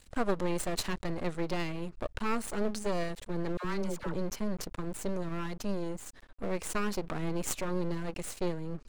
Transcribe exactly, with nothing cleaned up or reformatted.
Probably such happen every day, but pass unobserved when the mind is not intent upon similar ideas, or excited by any strong analogous feeling.